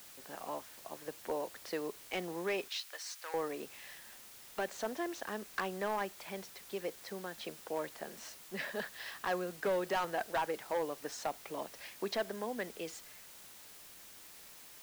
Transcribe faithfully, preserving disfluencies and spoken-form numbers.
of, of the book to enrich the story. But sometimes I'm, I know I tend to give it too much importance. I will go down that rabbit hole of the subplot, which at the moment is